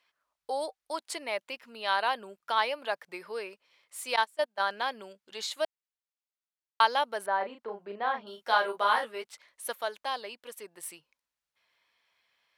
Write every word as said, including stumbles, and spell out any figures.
ਉਹ ਉੱਚ ਨੈਤਿਕ ਮਿਆਰਾਂ ਨੂੰ ਕਾਇਮ ਰੱਖਦੇ ਹੋਏ ਸਿਆਸਤਦਾਨਾਂ ਨੂੰ ਰਿਸ਼ਵਤ ਅਤੇ ਕਾਲਾਬਾਜ਼ਾਰੀ ਤੋਂ ਬਿਨਾਂ ਹੀ ਕਾਰੋਬਾਰ ਵਿੱਚ ਸਫ਼ਲਤਾ ਲਈ ਪ੍ਰਸਿੱਧ ਸੀ।